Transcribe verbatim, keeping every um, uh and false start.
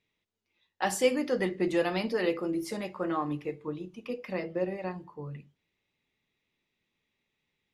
A seguito del peggioramento delle condizioni economiche e politiche crebbero i rancori.